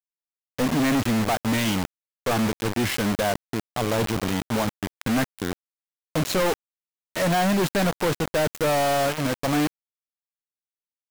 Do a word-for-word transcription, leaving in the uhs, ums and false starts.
in anything by name from the tradition that it allegedly wants to connect to. And so, and I understand, of course, that that's, uh, you know,